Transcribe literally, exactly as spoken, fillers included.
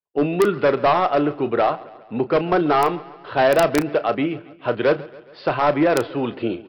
ام الدرداء الکبریٰ، مکمل نام خیرہ بنت ابی حضرت، صحابیہ رسول تھیں۔